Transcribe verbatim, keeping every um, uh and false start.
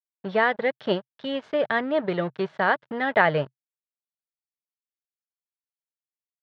याद रखें कि इसे अन्य बिलों के साथ न डालें।